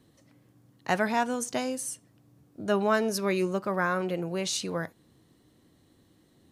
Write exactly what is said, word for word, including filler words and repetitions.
Ever have those days? The ones where you look around and wish you were